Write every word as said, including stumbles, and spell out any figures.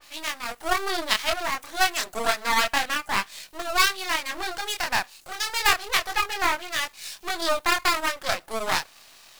ให้นางน้อยกูว่ามึงอ่ะให้เวลาเพื่อนอย่างกูน้อยไปมากกว่ามึงว่างทีไรนะมึงก็มีแต่แบบกูต้องไปรอพี่นัทก็ต้องไปรอพี่นัทมึงรู้ป้าตอนวันเกิดกูอ่ะ